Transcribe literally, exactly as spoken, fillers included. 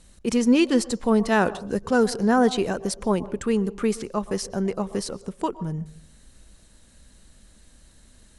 It is needless to point out the close analogy at this point between the priestly office and the office of the footman.